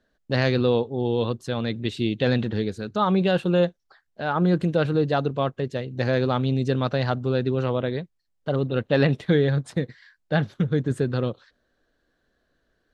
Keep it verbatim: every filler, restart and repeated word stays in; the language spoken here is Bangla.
দেখা গেল ও হচ্ছে অনেক বেশি ট্যালেন্টেড হয়ে গেছে। তো আমি কি আসলে আহ, আমিও কিন্তু আসলে ওই জাদুর পাওয়ারটাই চাই। দেখা গেল আমি নিজের মাথায় হাত বোলাই দিব সবার আগে, তারপর ধরো ট্যালেন্ট হয়ে হচ্ছে তারপর হইতেছে ধরো